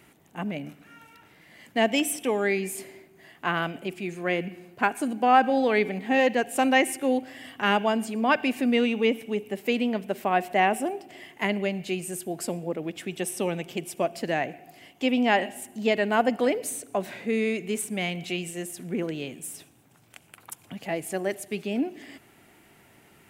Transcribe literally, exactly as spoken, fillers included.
Amen. Now, these stories, um, if you've read parts of the Bible or even heard at Sunday school, are ones you might be familiar with, with the feeding of the five thousand and when Jesus walks on water, which we just saw in the kids' spot today, giving us yet another glimpse of who this man Jesus really is. Okay, so let's begin.